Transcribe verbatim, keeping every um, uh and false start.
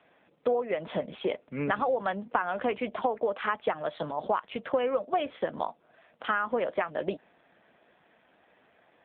多元呈现，嗯、然后我们反而可以去透过他讲了什么话去推论为什么他会有这样的例。